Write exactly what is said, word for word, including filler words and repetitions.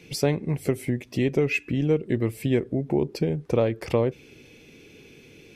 Senken verfügt jeder Spieler über vier U-Boote, drei Kreuzer